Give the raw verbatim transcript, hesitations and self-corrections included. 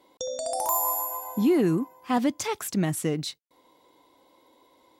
You have a text message.